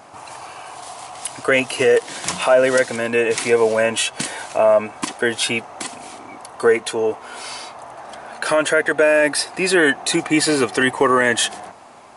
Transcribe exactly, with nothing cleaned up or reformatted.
Great kit, highly recommend it if you have a winch. Um, very cheap, great tool. Contractor bags, these are two pieces of three quarter inch